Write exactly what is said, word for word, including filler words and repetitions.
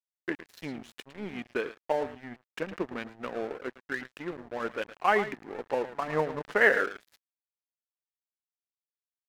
It seems to me that all you gentlemen know a great deal more than I do about my own affairs.